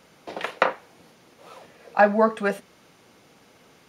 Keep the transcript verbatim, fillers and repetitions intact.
I worked with